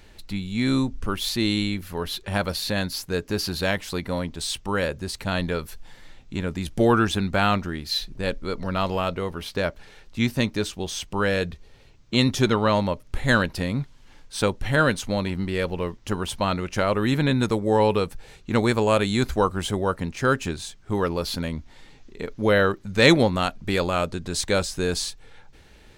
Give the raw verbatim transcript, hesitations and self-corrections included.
Do you perceive or have a sense that this is actually going to spread, this kind of, you know, these borders and boundaries that, that we're not allowed to overstep? Do you think this will spread into the realm of parenting, so parents won't even be able to, to respond to a child, or even into the world of, you know, we have a lot of youth workers who work in churches who are listening, where they will not be allowed to discuss this?